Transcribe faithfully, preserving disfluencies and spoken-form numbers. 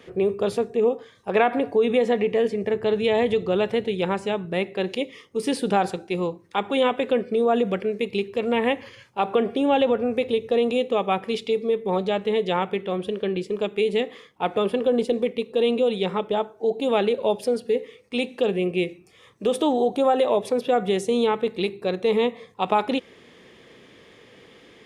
नियुक्त कर सकते हो। अगर आपने कोई भी ऐसा डिटेल्स इंटर कर दिया है जो गलत है तो यहाँ से आप बैक करके उसे सुधार सकते हो। आपको यहाँ पे कंटिन्यू वाले बटन पे क्लिक करना है। आप कंटिन्यू वाले बटन पे क्लिक करेंगे तो आप आखिरी स्टेप में पहुँच जाते हैं जहाँ पे टर्म्स एंड कंडीशन का पेज है। आप टर्म्स एंड कंडीशन पे टिक करेंगे और यहाँ पे आप ओके वाले ऑप्शंस पे क्लिक कर देंगे। दोस्तों ओके वाले ऑप्शंस पे आप जैसे ही यहाँ पे क्लिक करते हैं आप आखिरी